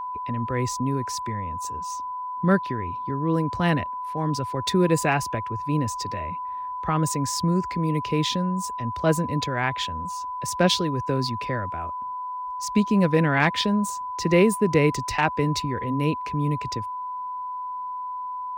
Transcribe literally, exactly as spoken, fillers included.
and embrace new experiences. Mercury, your ruling planet, forms a fortuitous aspect with Venus today, promising smooth communications and pleasant interactions, especially with those you care about. Speaking of interactions, today's the day to tap into your innate communicative